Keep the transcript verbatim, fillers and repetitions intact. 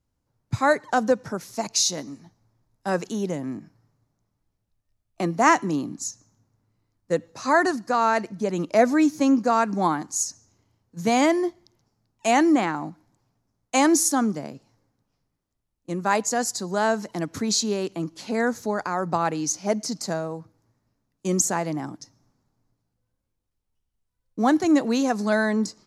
part of the perfection of Eden. And that means that part of God getting everything God wants, then and now and someday, invites us to love and appreciate and care for our bodies head to toe, inside and out. One thing that we have learned